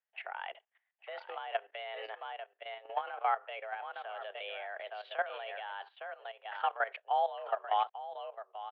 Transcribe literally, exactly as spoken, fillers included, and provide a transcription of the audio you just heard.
tried. This might have been this might have been one of our bigger episodes of the year. It's certainly got certainly got coverage all over Boston. All over Boston.